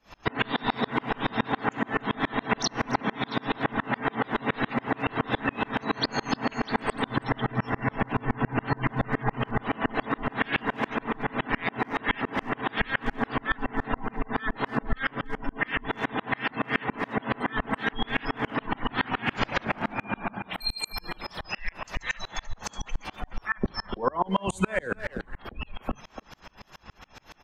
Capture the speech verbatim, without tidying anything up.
We're almost there.